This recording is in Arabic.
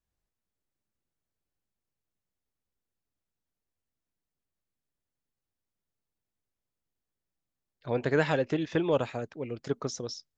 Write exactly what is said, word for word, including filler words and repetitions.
هو انت كده حلقت لي الفيلم ولا حلقت ولا قلت لي القصه بس؟